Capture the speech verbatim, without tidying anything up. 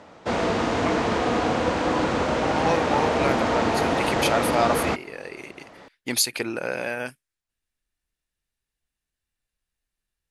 هو هو لا طبعا انريكي مش عارف يعرف ي- ي- يمسك ال